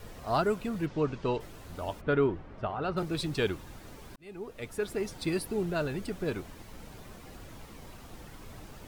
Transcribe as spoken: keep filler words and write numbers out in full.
ఆరోగ్యం రిపోర్టుతో డాక్టరు చాలా సంతోషించారు. నేను ఎక్సర్సైజ్ చేస్తూ ఉండాలని చెప్పారు.